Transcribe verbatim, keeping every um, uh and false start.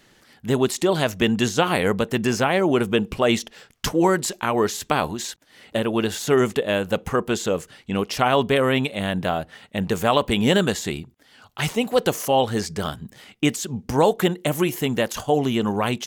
there would still have been desire, but the desire would have been placed towards our spouse, and it would have served uh, the purpose of, you know, childbearing and uh, and developing intimacy. I think what the fall has done, it's broken everything that's holy and righteous